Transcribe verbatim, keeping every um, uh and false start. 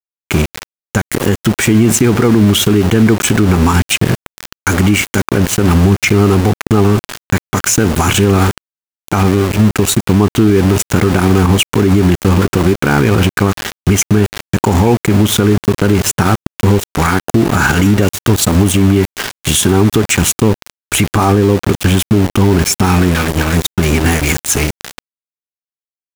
tak tu pšenici opravdu museli den dopředu namáčet a když takhle se namočila, nabobtnala, tak pak se vařila. A to si pamatuju, jedna starodávná hospodyně mi tohle to vyprávěla. Říkala, my jsme jako holky museli to tady stát toho sporáku a hlídat to samozřejmě, že se nám to často připálilo, protože jsme u toho nestáli, ale dělali jsme jiné věci.